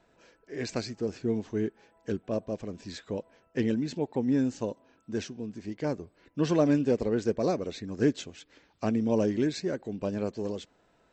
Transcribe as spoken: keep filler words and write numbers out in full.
esta situación fue el Papa Francisco en el mismo comienzo de su pontificado, no solamente a través de palabras, sino de hechos. Animó a la Iglesia a acompañar a todas las